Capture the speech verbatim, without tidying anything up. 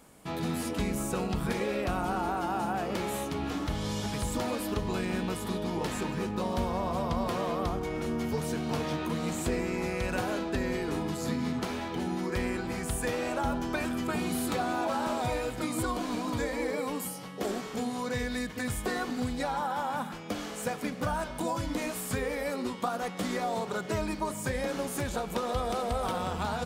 Os que são reais, pessoas, problemas, tudo ao seu redor. Você pode conhecer a Deus e por Ele ser aperfeiçoado. A perfeição por Deus ou por Ele testemunhar servem pra conhecê-lo, para que a obra dele você não seja vã.